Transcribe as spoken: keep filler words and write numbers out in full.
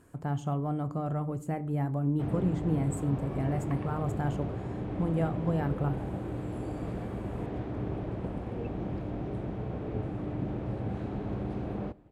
Hatással vannak arra, hogy Szerbiában mikor és milyen szinteken lesznek választások, mondja Bojan Klah.